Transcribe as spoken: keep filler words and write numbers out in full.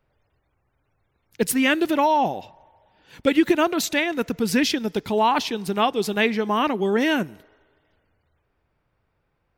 It's the end of it all. But you can understand that the position that the Colossians and others in Asia Minor were in.